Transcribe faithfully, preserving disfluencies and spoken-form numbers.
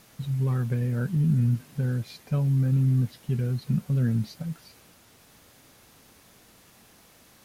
As larvae are eaten, there are still many mosquitoes and other insects.